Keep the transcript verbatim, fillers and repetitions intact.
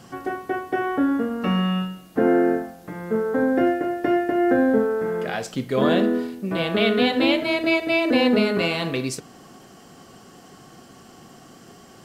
Guys, keep going. Nan, nan, nan, nan, nan, nan, nan, nan, nan, maybe some